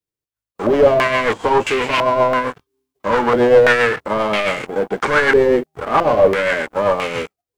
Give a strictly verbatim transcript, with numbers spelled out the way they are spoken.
We all social hall over there uh, at the clinic, all that. Uh,